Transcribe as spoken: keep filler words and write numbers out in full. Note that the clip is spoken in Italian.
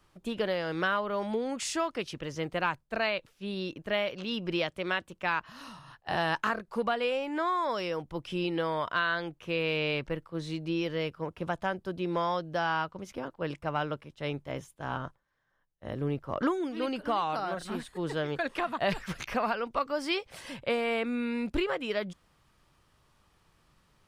Tigone e Mauro Muscio, che ci presenterà tre, fi- tre libri a tematica eh, arcobaleno e un pochino anche, per così dire, che va tanto di moda. Come si chiama quel cavallo che c'è in testa? Eh, l'unico- l'un- l'unicorno, l'unicorno, sì, scusami. quel, cavallo. Eh, quel cavallo un po' così. E, mh, prima di raggiungere